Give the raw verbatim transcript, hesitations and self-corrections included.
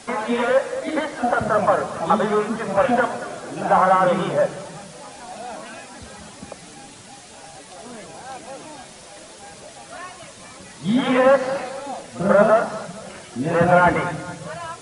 इस सत्र पर अभी उनकी परचम लहरा रही है। ब्रदर्स